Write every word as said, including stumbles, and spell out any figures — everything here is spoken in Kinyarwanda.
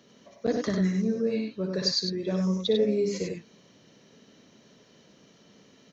batananiwe bagasubira mu byo bize